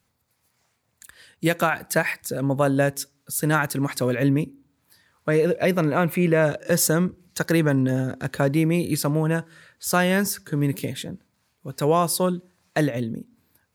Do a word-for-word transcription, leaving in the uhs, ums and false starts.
يقع تحت مظلة صناعة المحتوى العلمي، وأيضا الآن في له اسم تقريبا أكاديمي يسمونه Science Communication، والتواصل العلمي.